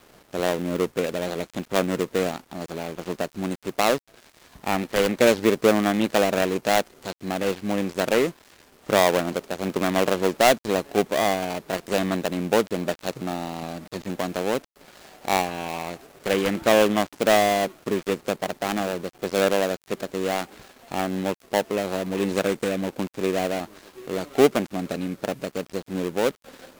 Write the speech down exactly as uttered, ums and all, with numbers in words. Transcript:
de la Unió Europea, de les eleccions per la Unió Europea en els resultats municipals. Um, creiem que desvirtuen una mica la realitat que es mereix Molins de Rei, però bueno, en tot cas entomem els resultats. La CUP eh, pràcticament mantenim vots, hem baixat una cent cinquanta vots. Eh, creiem que el nostre projecte, per tant, després de veure la desfeta que hi ha en molts pobles, a Molins de Rei queda molt consolidada la CUP, ens mantenim prop d'aquests dos mil vots,